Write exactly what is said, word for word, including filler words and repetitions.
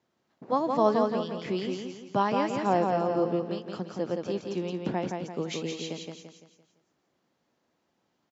While volume may increase, buyers, however, will remain conservative during price negotiation.